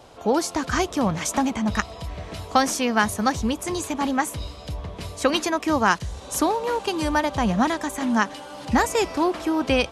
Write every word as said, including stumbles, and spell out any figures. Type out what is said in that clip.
こうした快挙を成し遂げたのか。今週はその秘密に迫ります。初日の今日は創業家に生まれた山中さんがなぜ東京で